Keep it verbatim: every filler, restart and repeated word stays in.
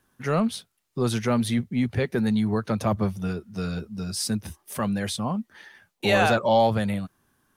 drums? Those are drums you, you picked and then you worked on top of the the the synth from their song? Or yeah. is that all Van Halen?